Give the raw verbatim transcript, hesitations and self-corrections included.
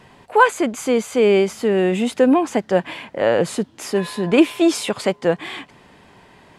Quoi, c'est, c'est, c'est, c'est justement cette, euh, ce, ce, ce défi sur cette